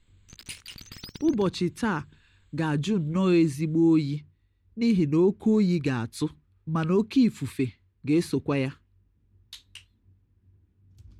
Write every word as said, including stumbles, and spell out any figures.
ụbọchị taa ga-ajụ nnọọ ezigbo oyi n'ihi na oke oyi ga-atụ mana oke ifufe ga-esokwa ya.